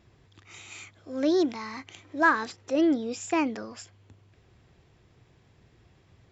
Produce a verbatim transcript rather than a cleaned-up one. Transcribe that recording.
Lena loves the new sandals.